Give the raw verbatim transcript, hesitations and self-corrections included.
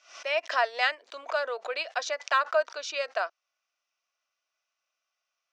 तें खाल्ल्यान तुमकां रोखडी अशें ताकत कशी येता.